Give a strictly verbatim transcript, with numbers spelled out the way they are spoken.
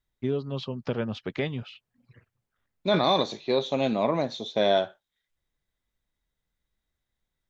Ejidos no son terrenos pequeños. No, no, los ejidos son enormes, o sea,